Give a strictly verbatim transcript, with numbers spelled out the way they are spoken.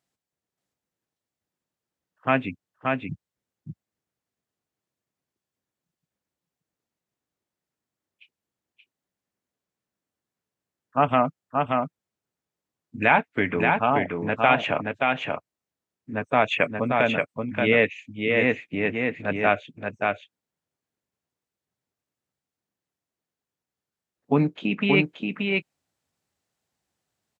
हाँ जी, हाँ जी। हाँ, हाँ, हाँ, हाँ। ब्लैक विडो, ब्लैक हाँ, विडो, हाँ, नताशा, नताशा, नताशा, उनका न, नताशा, उनका नाम। Yes, yes, yes, yes, yes, yes, Natasha. Natasha. उनकी भी एक, उनकी भी एक